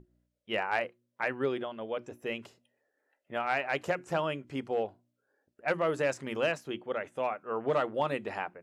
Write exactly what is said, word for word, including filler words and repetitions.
yeah, I, I really don't know what to think. You know, I, I kept telling people, everybody was asking me last week what I thought or what I wanted to happen.